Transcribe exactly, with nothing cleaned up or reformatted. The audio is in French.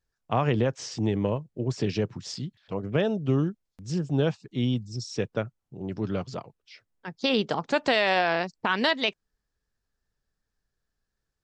arts et lettres cinéma au cégep aussi. Donc, vingt-deux, dix-neuf et dix-sept ans au niveau de leurs âges. OK. Donc, toi, tu en as de l'expérience.